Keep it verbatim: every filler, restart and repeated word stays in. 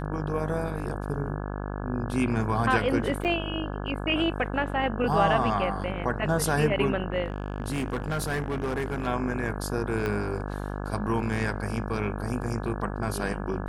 गुरुद्वारा या फिर जी मैं वहां हाँ इन, जाकर जो। इसे ही इसे ही पटना साहिब गुरुद्वारा भी कहते हाँ हैं, पटना तख्त श्री साहिब हरि गुरु मंदिर। जी पटना साहिब गुरुद्वारे का नाम मैंने अक्सर अ, खबरों में या कहीं पर कहीं कहीं तो पटना साहिब गुरु